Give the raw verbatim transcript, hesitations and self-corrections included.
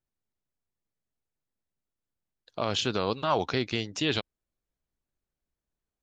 呃，是的，那我可以给你介绍。